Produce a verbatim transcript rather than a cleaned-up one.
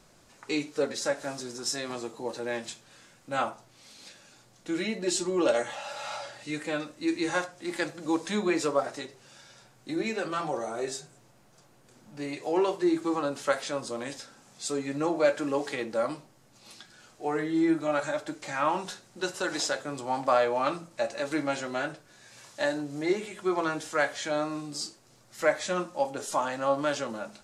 eight thirty-seconds is the same as a quarter inch. Now, to read this ruler, you can you, you have you can go two ways about it. You either memorize the all of the equivalent fractions on it, so you know where to locate them, or you're gonna have to count the thirty seconds one by one at every measurement and make equivalent fractions fraction of the final measurement.